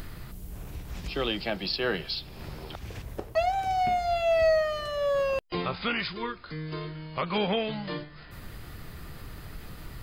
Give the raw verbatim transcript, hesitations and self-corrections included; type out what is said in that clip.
Surely you can't be serious. I finish work, I go home,